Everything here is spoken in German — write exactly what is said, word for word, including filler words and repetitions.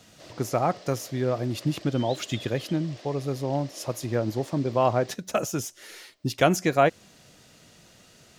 gesagt, dass wir eigentlich nicht mit dem Aufstieg rechnen vor der Saison. Das hat sich ja insofern bewahrheitet, dass es nicht ganz gereicht